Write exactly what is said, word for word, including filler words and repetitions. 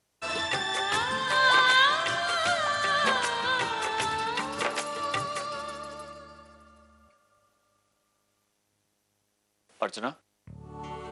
अर्चना,